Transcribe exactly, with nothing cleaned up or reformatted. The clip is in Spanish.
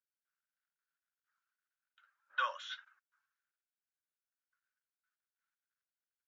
dos.